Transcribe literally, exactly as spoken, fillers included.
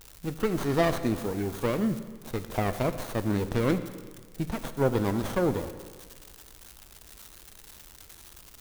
The prince is asking for you, friend, said Carfax, suddenly appearing. He touched Robin on the shoulder.